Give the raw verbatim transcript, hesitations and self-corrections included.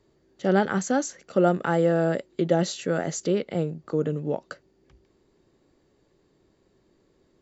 Jalan Asas Kolam Ayer Industrial Estate and Golden Walk